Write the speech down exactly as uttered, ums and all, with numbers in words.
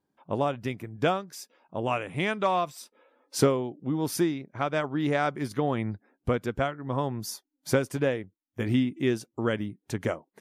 a lot of dink and dunks, a lot of handoffs. So we will see how that rehab is going. But uh, Patrick Mahomes says today that he is ready to go.